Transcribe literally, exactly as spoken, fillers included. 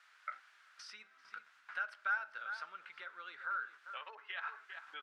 See, but that's bad though. Someone could get really hurt. Oh yeah.